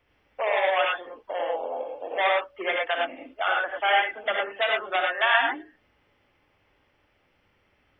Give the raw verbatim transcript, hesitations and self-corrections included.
o, o, o pot directament. El que s'ha de comptabilitzar és durant l'any